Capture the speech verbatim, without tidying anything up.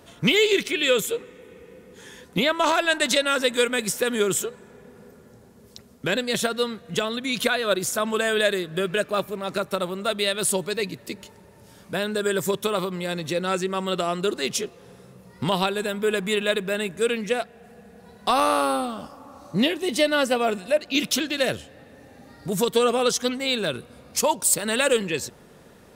Niye irkiliyorsun? Niye mahallende cenaze görmek istemiyorsun? Benim yaşadığım canlı bir hikaye var. İstanbul Evleri, Böbrek Vakfı'nın arka tarafında bir eve sohbete gittik. Benim de böyle fotoğrafım, yani cenaze imamını da andırdığı için mahalleden böyle birileri beni görünce aa nerede cenaze var dediler, irkildiler. Bu fotoğrafa alışkın değiller. Çok seneler öncesi.